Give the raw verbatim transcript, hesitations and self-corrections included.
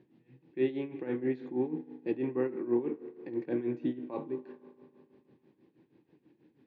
Peiying Primary School, Edinburgh Road and Clementi Public.